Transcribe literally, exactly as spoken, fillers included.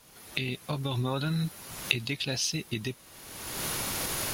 Et Obermörden est déclassé et dépeuplé.